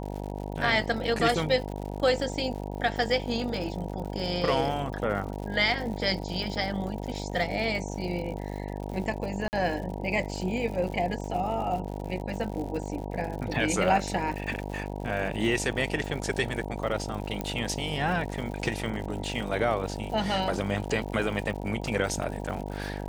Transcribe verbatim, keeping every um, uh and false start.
Ah, eu, tam- eu gosto de ver coisa assim pra fazer rir mesmo, porque, Pronto, é. né, dia a dia já é muito estresse, muita coisa negativa. Eu quero só ver coisa boa, assim, pra poder Exato. relaxar. É, e esse é bem aquele filme que você termina com o coração quentinho, assim, ah, que filme- aquele filme bonitinho, legal, assim, mas Aham. ao mesmo tempo, mas ao mesmo tempo muito engraçado. Então,